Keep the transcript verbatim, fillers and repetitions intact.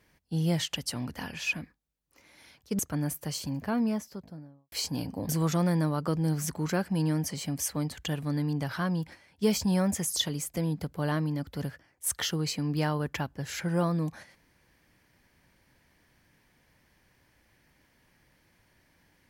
I jeszcze ciąg dalszy. Kiedy z pana Stasinka miasto tonęło w śniegu. Złożone na łagodnych wzgórzach, mieniące się w słońcu czerwonymi dachami, jaśniejące strzelistymi topolami, na których skrzyły się białe czapy szronu,